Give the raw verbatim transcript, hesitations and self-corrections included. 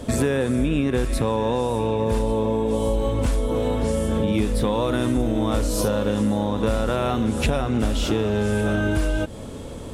زمیر تا یه تار مو از سر مادرم کم نشه.